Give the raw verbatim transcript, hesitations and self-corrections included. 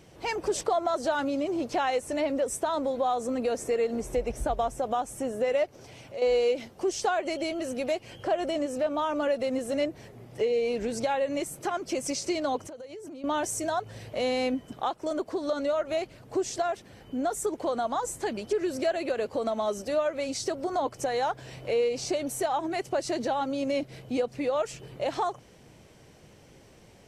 Hem Kuşkonmaz Camii'nin hikayesini hem de İstanbul Boğazı'nı gösterelim istedik sabah sabah sizlere. Ee, kuşlar dediğimiz gibi Karadeniz ve Marmara Denizi'nin e, rüzgarların tam kesiştiği noktadayız. Mimar Sinan e, aklını kullanıyor ve kuşlar nasıl konamaz? Tabii ki rüzgara göre konamaz diyor ve işte bu noktaya e, Şemsi Ahmet Paşa Camii'ni yapıyor. E, halk